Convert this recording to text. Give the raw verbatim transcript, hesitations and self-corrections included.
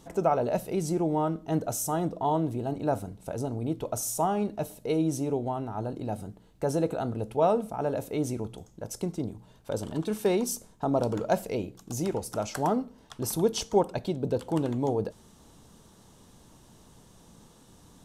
على ال إف إيه صفر واحد and assigned on فيلان إحدى عشر. فإذا we need to assign إف إيه صفر واحد على ال إحدى عشر. كذلك الأمر ل اثناشر على ال إف إيه صفر اثنين. Let's continue. فإذا interface همرة بلو إف إيه صفر سلاش واحد. السويتش بورت أكيد بدها تكون المود